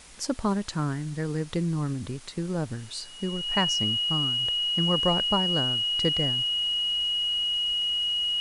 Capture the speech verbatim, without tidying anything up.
Once upon a time there lived in Normandy two lovers who were passing fond, and were brought by love to death.